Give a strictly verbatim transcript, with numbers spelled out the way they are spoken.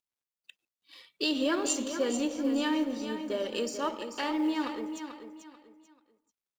Ihi seg tallit-nni ideg yedder Isup armi d